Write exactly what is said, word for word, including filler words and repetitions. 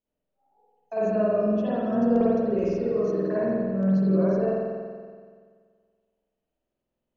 azaba umucamanza w'abatuye isi bose, kandi umwanzuro azatanga